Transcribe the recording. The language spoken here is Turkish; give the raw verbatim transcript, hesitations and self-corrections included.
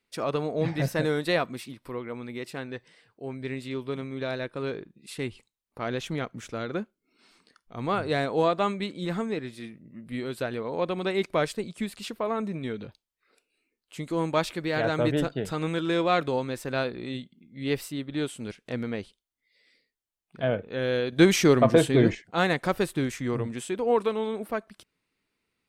Şu adamı on bir sene önce yapmış ilk programını. Geçen de on birinci yıl dönümüyle alakalı şey paylaşım yapmışlardı. Ama yani o adam bir ilham verici bir özelliği var. O adamı da ilk başta iki yüz kişi falan dinliyordu. Çünkü onun başka bir yerden ya, bir ta- tanınırlığı vardı. O mesela U F C'yi biliyorsundur, M M A. Evet. Ee, dövüş yorumcusuydu. Kafes dövüş. Aynen, kafes dövüşü yorumcusuydu. Oradan onun ufak bir